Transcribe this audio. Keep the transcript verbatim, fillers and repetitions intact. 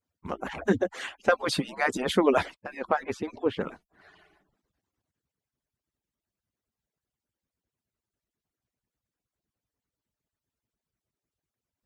三部曲应该结束了，那得换一个新故事了。